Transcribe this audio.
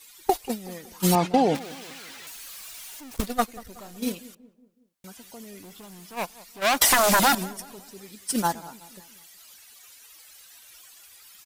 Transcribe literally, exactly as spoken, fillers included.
폭행을 당하고 고등학교 교감이 사건을 요구하면서 여학생들은 미니스커트를 입지 말아라.